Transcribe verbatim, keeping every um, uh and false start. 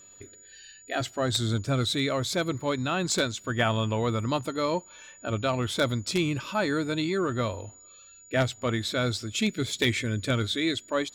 Gas prices in Tennessee are seven point nine cents per gallon lower than a month ago and one dollar seventeen higher than a year ago. Gas Buddy says the cheapest station in Tennessee is priced